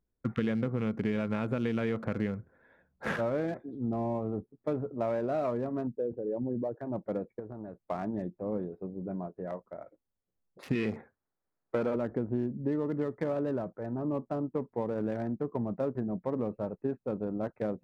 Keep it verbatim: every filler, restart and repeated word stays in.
Peleando con otro y de la nada sale Eladio Carrión. ¿Sabe? No, pues la velada obviamente sería muy bacana, pero es que es en España y todo, y eso es demasiado caro. Sí. Pero la que sí digo yo que vale la pena, no tanto por el evento como tal, sino por los artistas, es la que hace